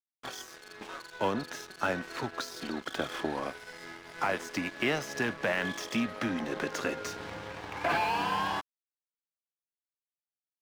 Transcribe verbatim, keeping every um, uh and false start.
Und ein Fuchs lugt davor, als die erste Band die Bühne betritt.